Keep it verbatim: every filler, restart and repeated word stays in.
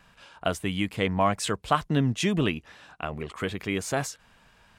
as the U K marks her Platinum Jubilee, and we'll critically assess